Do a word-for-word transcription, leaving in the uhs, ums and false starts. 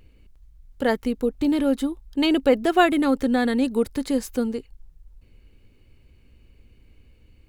ప్రతి పుట్టినరోజు నేను పెద్దవాడినవుతున్నానని గుర్తుచేస్తుంది.